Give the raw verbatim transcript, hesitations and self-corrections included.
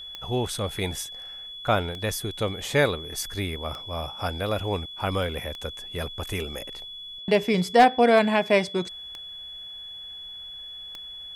hos som finns kan dessutom själv skriva vad han eller hon har möjlighet att hjälpa till med. Det finns där på den här Facebook.